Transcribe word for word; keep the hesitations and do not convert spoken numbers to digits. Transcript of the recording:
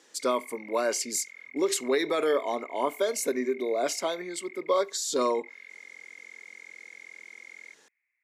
stuff from Wes. He's looks way better on offense than he did the last time he was with the Bucks. So